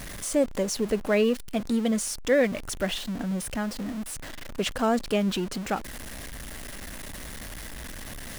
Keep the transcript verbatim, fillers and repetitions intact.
said this with a grave and even a stern expression on his countenance, which caused Genji to drop.